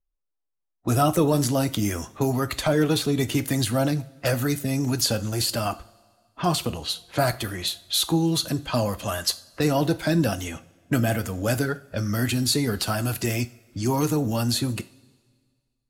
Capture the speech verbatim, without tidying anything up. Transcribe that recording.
Without the ones like you, who work tirelessly to keep things running, everything would suddenly stop. Hospitals, factories, schools, and power plants, they all depend on you. No matter the weather, emergency, or time of day, you're the ones who get...